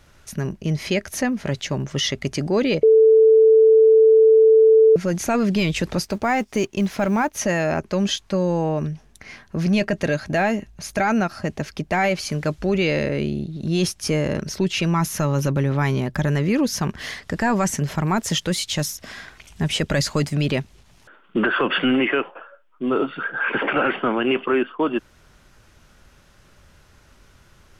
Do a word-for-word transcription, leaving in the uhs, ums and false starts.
инфекциям, врачом высшей категории. Владислав Евгеньевич, вот поступает информация о том, что в некоторых да, странах, это в Китае, в Сингапуре, есть случаи массового заболевания коронавирусом. Какая у вас информация, что сейчас вообще происходит в мире? Да, собственно, никакого страшного не происходит.